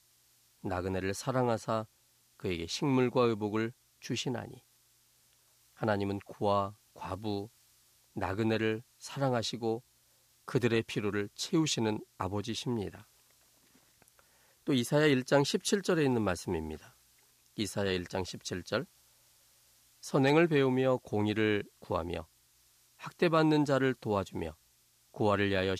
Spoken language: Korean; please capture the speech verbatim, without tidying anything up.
나그네를 사랑하사 그에게 식물과 의복을 주시나니 하나님은 고아, 과부, 나그네를 사랑하시고 그들의 필요를 채우시는 아버지십니다. 또 이사야 일 장 십칠 절에 있는 말씀입니다. 이사야 일 장 십칠 절 선행을 배우며 공의를 구하며 학대받는 자를 도와주며 고아를 위하여